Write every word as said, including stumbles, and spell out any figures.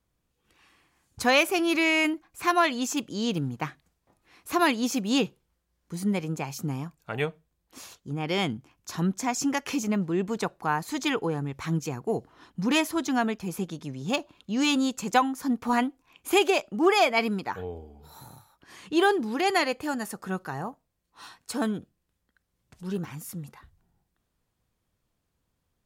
저의 생일은 삼월 이십이일입니다. 삼월 이십이일 무슨 날인지 아시나요? 아니요. 이날은 점차 심각해지는 물 부족과 수질 오염을 방지하고 물의 소중함을 되새기기 위해 유엔이 제정 선포한 세계 물의 날입니다. 오. 이런 물의 날에 태어나서 그럴까요? 전 물이 많습니다.